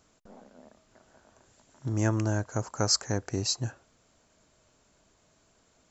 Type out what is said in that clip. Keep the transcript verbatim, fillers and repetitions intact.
мемная кавказская песня